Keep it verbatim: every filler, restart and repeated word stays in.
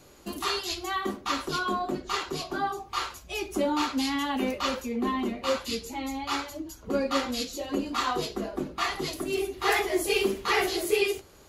Don't matter if you're nine or if you're ten. We're gonna show you how it goes. Parentheses, parentheses, parentheses.